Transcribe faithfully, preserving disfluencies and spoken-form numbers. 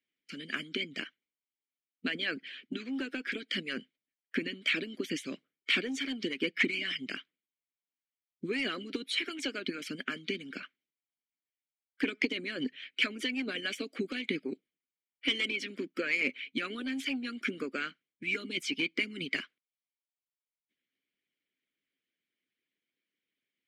저는 안 된다. 만약 누군가가 그렇다면 그는 다른 곳에서 다른 사람들에게 그래야 한다. 왜 아무도 최강자가 되어서는 안 되는가? 그렇게 되면 경쟁이 말라서 고갈되고 헬레니즘 국가의 영원한 생명 근거가 위험해지기 때문이다.